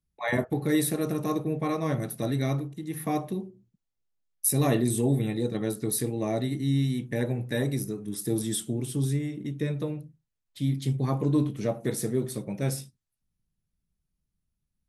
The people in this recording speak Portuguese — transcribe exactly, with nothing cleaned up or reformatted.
Na época isso era tratado como paranoia, mas tu tá ligado que de fato, sei lá, eles ouvem ali através do teu celular e, e pegam tags do- dos teus discursos e, e tentam te, te empurrar produto. Tu já percebeu que isso acontece?